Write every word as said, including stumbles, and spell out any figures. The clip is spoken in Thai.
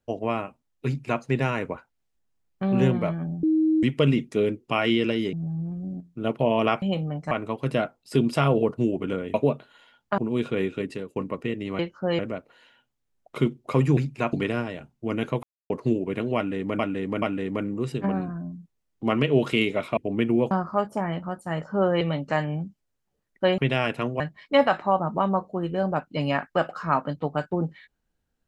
บอกว่าเอ้ยรับไม่ได้ว่ะอืเรื่องแบบมวิปริตเกินไปอะไรอย่างอืมแล้วพอรับเห็นเหมือนกันฟันเขาก็จะซึมเศร้าหดหู่ไปเลยเพราะว่าคุณอุ้ยเคยเคยเจอคนประเภทนี้ไหมเคยแบบคือเขาอยู่รับไม่ได้อ่ะวันนั้นเขาหดหู่ไปทั้งวันเลยมันมันเลยมันมันเลยมันรู้สึกอ่มันามันไม่โอเคกับเขาผมไม่รู้ว่าอ่าเข้าใจเข้าใจเคยเหมือนกันเคยไม่ได้ทั้งวันเนี่ยแต่พอแบบว่ามาคุยเรื่องแบบอย่างเงี้ยแบบข่าวเป็นตัวการ์ตูน